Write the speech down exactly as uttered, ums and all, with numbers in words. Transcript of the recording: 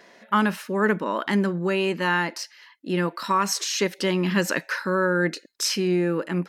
unaffordable, and the way that, you know, cost shifting has occurred to